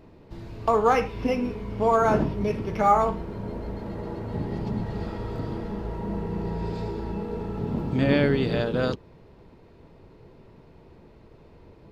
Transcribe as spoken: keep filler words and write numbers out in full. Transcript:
All right, sing for us, Mister Carl. Mary had a